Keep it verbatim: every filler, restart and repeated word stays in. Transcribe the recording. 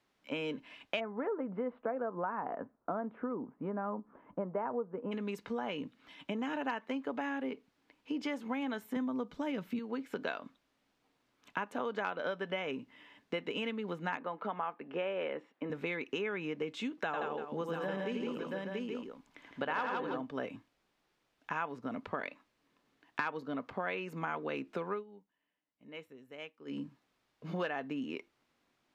And and really just straight up lies, untruths, you know. And that was the enemy's play. And now that I think about it, he just ran a similar play a few weeks ago. I told y'all the other day that the enemy was not going to come off the gas in the very area that you thought was a done deal. Done deal. But I wasn't going to play. I was going to pray. I was going to praise my way through. And that's exactly what I did.